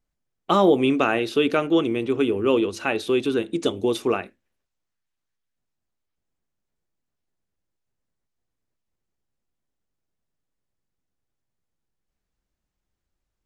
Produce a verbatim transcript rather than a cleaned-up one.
啊，我明白，所以干锅里面就会有肉有菜，所以就是一整锅出来。